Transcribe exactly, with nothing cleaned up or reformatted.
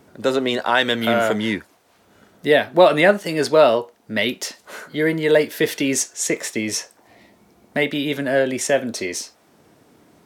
It doesn't mean I'm immune uh, from you. Yeah. Well, and the other thing as well, mate, you're in your late fifties, sixties, maybe even early seventies.